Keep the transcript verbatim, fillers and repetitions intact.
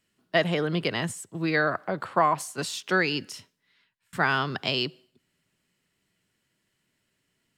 at Haley McGinnis. We're across the street from a